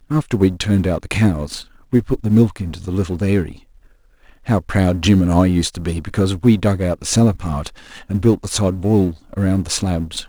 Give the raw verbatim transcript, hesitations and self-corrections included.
After we'd turned out the cows, we put the milk into the little dairy. How proud Jim and I used to be because we dug out the cellar part and built the sod wall around the slabs